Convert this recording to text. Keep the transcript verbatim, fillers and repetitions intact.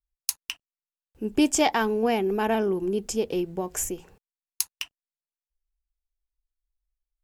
Mpiche ang'wen maralum nitie ei boksi.